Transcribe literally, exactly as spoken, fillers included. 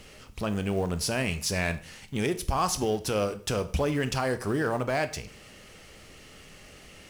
playing the New Orleans Saints. And, you know, it's possible to to play your entire career on a bad team.